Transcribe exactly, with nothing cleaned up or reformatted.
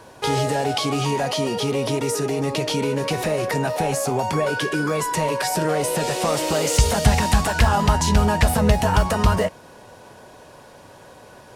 左切り開きギリギリすり抜け切り抜けフェイクなフェイスはブレイク Erase take スルーしてて First place 戦う戦う街の中冷めた頭で